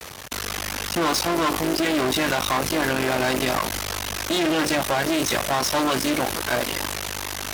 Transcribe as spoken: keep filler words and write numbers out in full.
就操作空间有限的航线人员来讲，亦乐见环境简化操作机种的概念。